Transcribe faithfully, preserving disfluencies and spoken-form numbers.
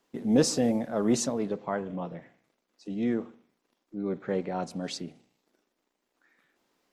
missing a recently departed mother. To you, we would pray God's mercy.